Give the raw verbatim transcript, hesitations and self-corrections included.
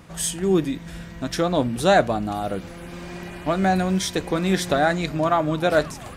su ljudi, znači ono, zajeban narod. Od mene unište ko ništa, ja njih moram udarati